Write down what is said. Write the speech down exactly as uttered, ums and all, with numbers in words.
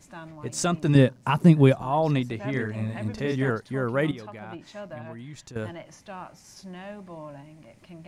it's something that I think we all need to hear. And, and Ted, you're you're a radio guy, and we're used to. And it starts snowballing. It can get